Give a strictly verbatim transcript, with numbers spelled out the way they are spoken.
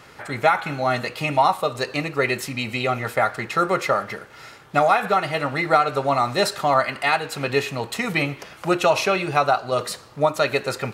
factory vacuum line that came off of the integrated C B V on your factory turbocharger. Now I've gone ahead and rerouted the one on this car and added some additional tubing, which I'll show you how that looks once I get this complete.